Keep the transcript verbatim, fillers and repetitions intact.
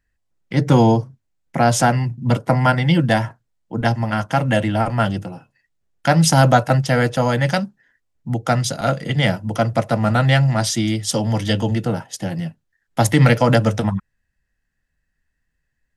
Itu perasaan berteman ini udah udah mengakar dari lama gitu loh. Kan sahabatan cewek cowok ini kan bukan se- eh, ini ya, bukan pertemanan yang masih seumur jagung gitu lah istilahnya. Pasti mereka udah berteman.